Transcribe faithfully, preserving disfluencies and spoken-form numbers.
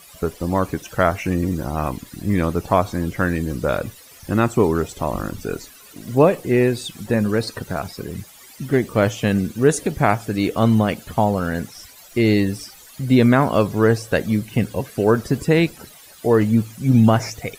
that the market's crashing, um, you know, the tossing and turning in bed. And that's what risk tolerance is. What is then risk capacity? Great question. Risk capacity, unlike tolerance, is the amount of risk that you can afford to take or you, you must take.